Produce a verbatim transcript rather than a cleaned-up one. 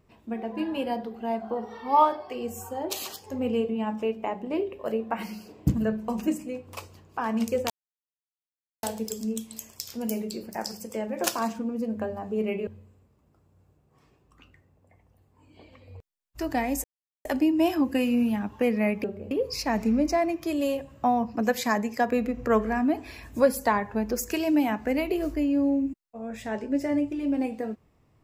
But अभी मेरा दुख रहा है बहुत तेज सर, तो मैं ले रही हूँ यहाँ पे टैबलेट और ये पानी, मतलब ऑब्वियसली पानी के साथ ही लूँगी। तो मैं ले लेती हूँ फटाफट से टैबलेट और पाँच मिनट में मुझे निकलना भी है, रेडी। तो गाइस अभी मैं हो गई हूँ यहाँ पे रेडी हो गई शादी में जाने के लिए, और मतलब शादी का भी, भी प्रोग्राम है वो स्टार्ट हुआ है, तो उसके लिए मैं यहाँ पे रेडी हो गई हूँ। और शादी में जाने के लिए मैंने एकदम